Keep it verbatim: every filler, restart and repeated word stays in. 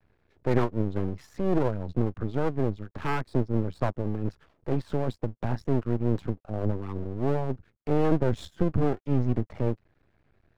They don't use any seed oils, no preservatives or toxins in their supplements. They source the best ingredients from all around the world, and they're super easy to take.